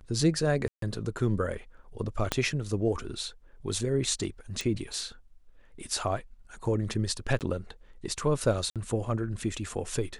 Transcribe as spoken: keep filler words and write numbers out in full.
The zigzag ascent of the Cumbre, or the partition of the waters, was very steep and tedious. Its height, according to Mister Petteland, is twelve thousand four hundred fifty-four feet.